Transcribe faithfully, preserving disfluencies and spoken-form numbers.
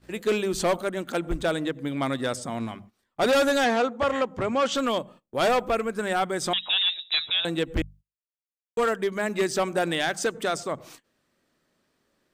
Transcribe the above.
Medical leave సౌకర్యం కల్పించాలని చెప్పి మీకు మనం చేస్తూ ఉన్నాం. అదేవిధంగా హెల్పర్ల ప్రమోషన్ వయో పరిమితిని యాభై సంవత్సరాలు అని చెప్పి కూడా డిమాండ్ చేసాం. దాన్ని యాక్సెప్ట్ చేస్తాం.